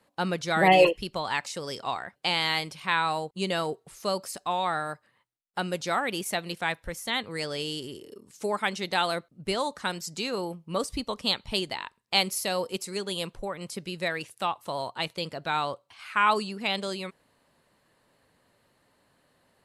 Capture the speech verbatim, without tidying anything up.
a majority right. of people actually are, and how, you know, folks are a majority, seventy-five percent really, four hundred dollars bill comes due. Most people can't pay that. And so it's really important to be very thoughtful, I think, about how you handle your